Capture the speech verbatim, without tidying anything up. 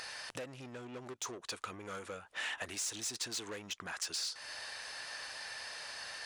Then he no longer talked of coming over, and his solicitors arranged matters.